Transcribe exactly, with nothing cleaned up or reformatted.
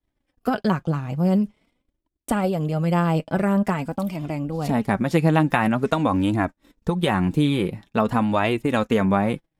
ก็หลากหลายเพราะฉะนั้นใจอย่างเดียวไม่ได้ร่างกายก็ต้องแข็งแรงด้วยใช่ครับไม่ใช่แค่ร่างกายเนาะคือต้องบอกงี้ครับทุกอย่างที่เราทำไว้ที่เราเตรียมไว้